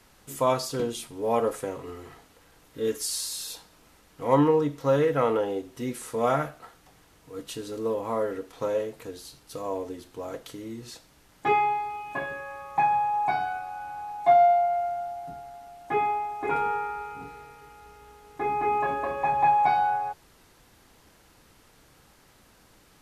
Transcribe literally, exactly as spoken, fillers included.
Foster's Water Fountain. It's normally played on a D flat, which is a little harder to play because it's all these black keys.